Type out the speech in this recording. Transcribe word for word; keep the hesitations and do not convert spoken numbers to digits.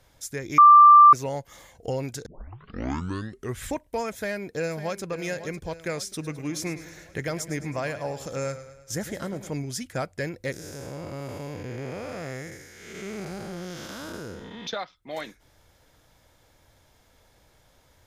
der E-Saison und einen Football-Fan äh, heute bei mir im Podcast zu begrüßen, der ganz nebenbei auch äh, sehr viel Ahnung von Musik hat, denn er... Tja, moin.